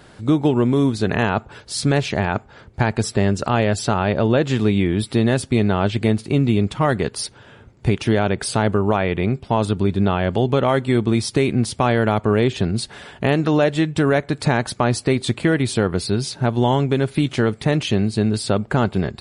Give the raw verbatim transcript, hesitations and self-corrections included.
Google removes an app, Smesh app, Pakistan's I S I, allegedly used in espionage against Indian targets. Patriotic cyber rioting, plausibly deniable but arguably state-inspired operations, and alleged direct attacks by state security services have long been a feature of tensions in the subcontinent.